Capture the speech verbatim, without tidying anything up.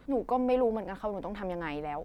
หนูก็ไม่รู้เหมือนกันค่ะหนูต้องทำยังไงแล้ว